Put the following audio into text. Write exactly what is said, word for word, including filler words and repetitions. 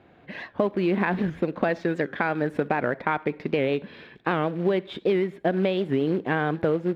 Hopefully you have some questions or comments about our topic today, uh, which is amazing. Um, those of